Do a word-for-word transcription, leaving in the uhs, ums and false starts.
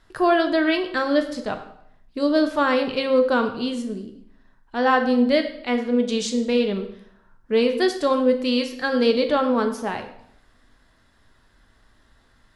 cord of the ring and lift it up. You will find it will come easily. Aladdin did as the magician bade him, raised the stone with ease and laid it on one side.